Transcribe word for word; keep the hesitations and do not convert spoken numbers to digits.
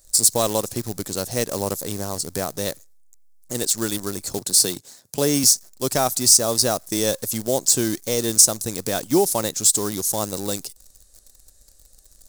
It's inspired a lot of people because I've had a lot of emails about that, and it's really, really cool to see. Please look after yourselves out there. If you want to add in something about your financial story, you'll find the link